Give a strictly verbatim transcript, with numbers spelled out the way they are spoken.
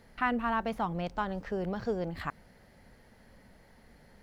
ทานพาราไปสองเม็ดตอนกลางคืนเมื่อคืนค่ะ